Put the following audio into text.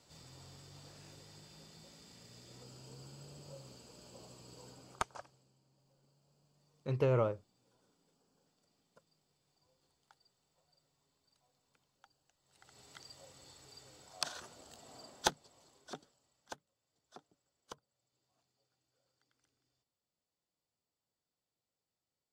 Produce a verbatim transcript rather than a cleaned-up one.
انت ايه رايك؟